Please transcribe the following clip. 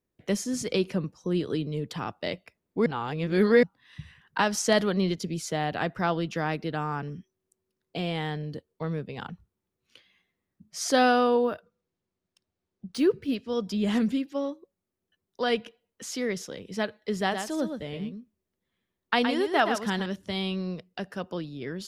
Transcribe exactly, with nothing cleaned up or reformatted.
This is a completely new topic. We're not even. I've said what needed to be said. I probably dragged it on, and we're moving on. So, do people D M people? Like, seriously, is that is that, is that still, still a thing? thing? I knew, I knew that that, that was kind of a thing a couple years